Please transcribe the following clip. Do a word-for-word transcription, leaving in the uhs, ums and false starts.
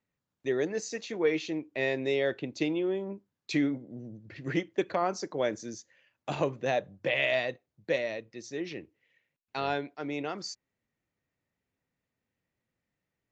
they're in this situation and they are continuing to reap the consequences of that bad, bad decision. Um, I mean, I'm